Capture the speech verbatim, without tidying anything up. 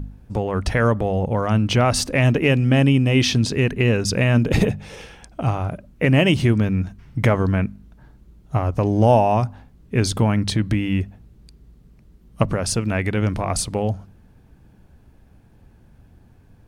or terrible or unjust, and in many nations it is. And uh, in any human government, uh, the law is going to be oppressive, negative, impossible,